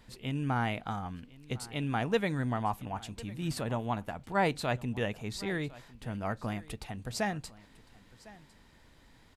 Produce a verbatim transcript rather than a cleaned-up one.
in my um, it's in my living room where I'm often watching T V, so I don't want it that bright. So I can be like, "Hey Siri, turn the arc lamp to ten percent."